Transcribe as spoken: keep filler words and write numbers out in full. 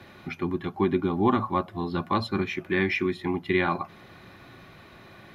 чтобы такой договор охватывал запасы расщепляющегося материала.